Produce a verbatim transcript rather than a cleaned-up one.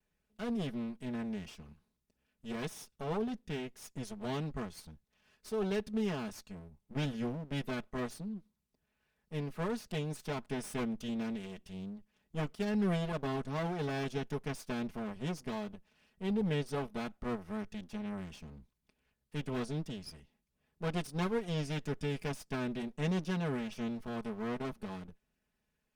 and even in a nation. Yes, all it takes is one person. So let me ask you, will you be that person? In First Kings chapter seventeen and eighteen, you can read about how Elijah took a stand for his God in the midst of that perverted generation. It wasn't easy, but it's never easy to take a stand in any generation for the Word of God.